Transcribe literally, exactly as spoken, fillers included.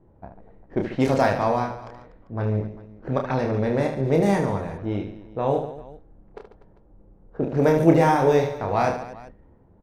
คือพี่เข้าใจป่ะว่ามันคือมันอะไรมันไม่ไม่ไม่แน่นอนอะพี่แล้วคือคือแม่งพูดยากเว้ยแต่ว่า